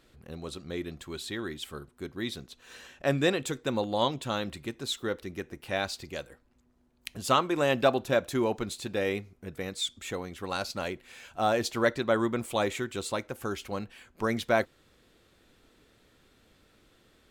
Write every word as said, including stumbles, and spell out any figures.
and wasn't made into a series for good reasons. And then it took them a long time to get the script and get the cast together. Zombieland Double Tap two opens today. Advanced showings were last night. Uh, it's directed by Ruben Fleischer, just like the first one. Brings back